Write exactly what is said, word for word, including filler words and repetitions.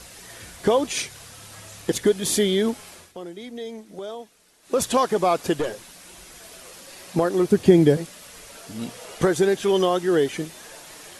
Coach, it's good to see you on an evening. Well, let's talk about today. Martin Luther King Day, mm-hmm. presidential inauguration.